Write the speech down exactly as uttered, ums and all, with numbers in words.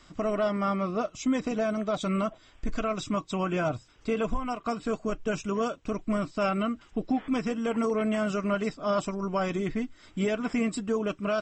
Programmamyzda şu meselenin daşyny pikir alışmakçy bolýarys. Telefon arkaly söhbetdeşligi Türkmenistanyň hukuk meselelerini öwrenýän jurnalist Aşyr Ulbaýryfi ýerli synçy Döwlet